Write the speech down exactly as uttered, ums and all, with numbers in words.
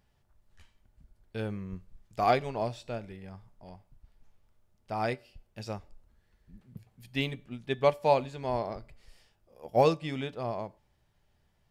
Øhm, der er ikke nogen af os, der er læger, og der er ikke, altså, det er, egentlig, det er blot for ligesom at rådgive lidt og, og